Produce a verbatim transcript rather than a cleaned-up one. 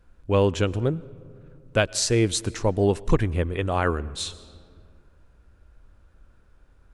Well, gentlemen, that saves the trouble of putting him in irons.